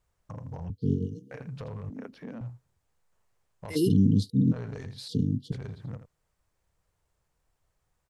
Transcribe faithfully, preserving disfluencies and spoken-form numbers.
Ama öyle davranıyordu ya. Aslında öyleydi. Senin söylediğin.